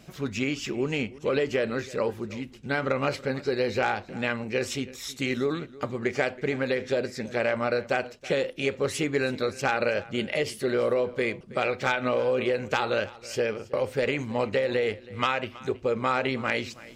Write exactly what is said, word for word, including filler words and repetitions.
fugiți, unii colegi ai noștri au fugit. Noi am rămas pentru că deja ne-am găsit stilul, am publicat primele cărți în care am arătat că e posibil într-o țară din estul Europei, balcano-orientală, să oferim modele mari după mari maestri.